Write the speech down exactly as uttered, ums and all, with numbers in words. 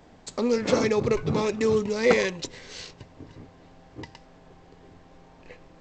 I'm gonna try and open up the Mountain Dew with my hands.